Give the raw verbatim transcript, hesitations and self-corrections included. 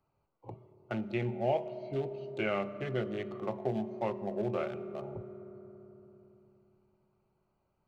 An dem Ort führt der Pilgerweg Loccum-Volkenroda entlang.